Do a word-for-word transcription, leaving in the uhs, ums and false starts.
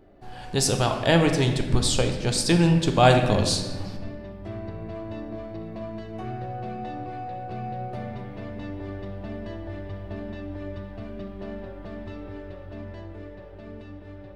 There's about everything to persuade your student to buy the course.